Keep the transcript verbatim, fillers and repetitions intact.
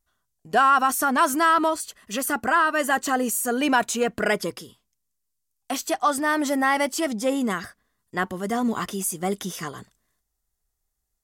Dáva sa na známosť, že sa práve začali slimačie preteky. Ešte oznám, že najväčšie v dejinách, napovedal mu akýsi veľký chalan.